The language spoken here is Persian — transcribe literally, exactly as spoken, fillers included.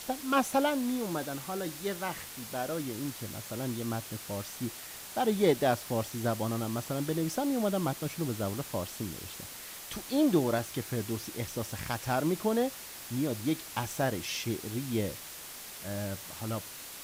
مثلا می اومدن حالا یه وقتی برای این که مثلا یه متن فارسی برای یه عده از فارسی زبانان هم مثلا بنویسن، می اومدن متناشون رو به زبان فارسی نوشتن. تو این دوره است که فردوسی احساس خطر میکنه، میاد یک اثر شعری حالا